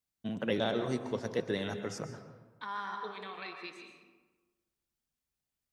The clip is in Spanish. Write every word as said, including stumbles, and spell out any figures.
mm, regalos y cosas que te den las personas. Ah, uy, no, re difícil.